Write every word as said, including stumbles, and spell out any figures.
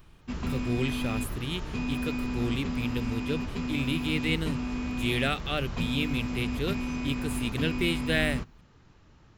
खगोलशास्त्री इक खगोली पिंड मूजब हिल्ली गेदे न जेह्ड़ा हर बीहें मिंटें च इक सिग्नल भेजदा ऐ।